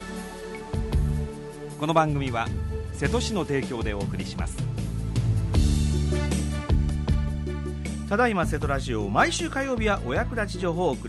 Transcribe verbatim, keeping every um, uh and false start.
この番組は瀬戸市の提供でお送りします。ただいま瀬戸ラジオ、毎週火曜日はお役立ち情報をお送り